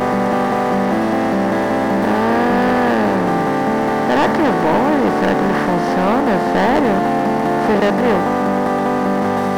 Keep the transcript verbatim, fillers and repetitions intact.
Será que é bom? Será que ele funciona? Sério? Você já viu?